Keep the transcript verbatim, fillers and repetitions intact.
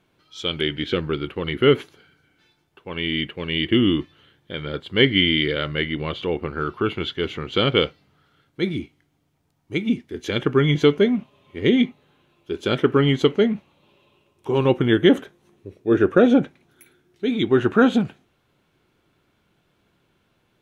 Sunday, December the twenty-fifth, twenty twenty-two. And that's Maggie. Uh, Maggie wants to open her Christmas gifts from Santa. Maggie, Maggie, did Santa bring you something? Hey, did Santa bring you something? Go and open your gift. Where's your present? Maggie, where's your present?